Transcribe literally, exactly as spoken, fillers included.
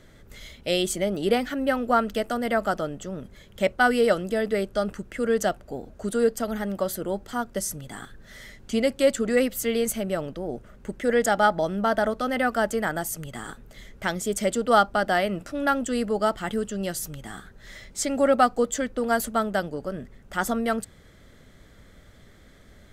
A씨는 일행 한 명과 함께 떠내려가던 중 갯바위에 연결돼 있던 부표를 잡고 구조 요청을 한 것으로 파악됐습니다. 뒤늦게 조류에 휩쓸린 세 명도 부표를 잡아 먼 바다로 떠내려가진 않았습니다. 당시 제주도 앞바다엔 풍랑주의보가 발효 중이었습니다. 신고를 받고 출동한 소방당국은 다섯 명